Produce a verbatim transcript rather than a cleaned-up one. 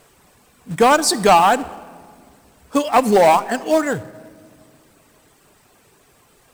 God is a God who, of law and order.